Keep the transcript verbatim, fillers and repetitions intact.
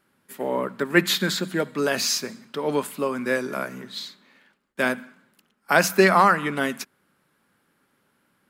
for the richness of your blessing to overflow in their lives. That as they are united,